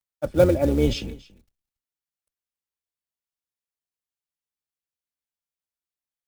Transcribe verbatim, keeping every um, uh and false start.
افلام الانيميشن.